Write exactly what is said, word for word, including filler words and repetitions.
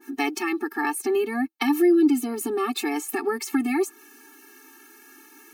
Bedtime procrastinator? Everyone deserves a mattress that works for their